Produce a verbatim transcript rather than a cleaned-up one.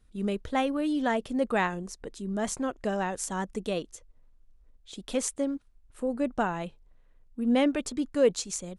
You may play where you like in the grounds, but you must not go outside the gate." She kissed them for goodbye. "Remember to be good," she said.